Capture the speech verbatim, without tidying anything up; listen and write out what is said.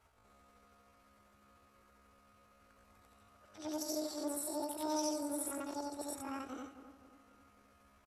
Включи, включи, смотреть бесплатно.